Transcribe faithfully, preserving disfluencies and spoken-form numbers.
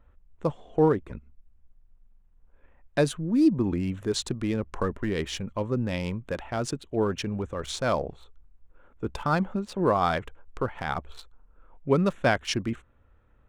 the Horican, as we believe this to be an appropriation of the name that has its origin with ourselves. The time has arrived, perhaps, when the fact should be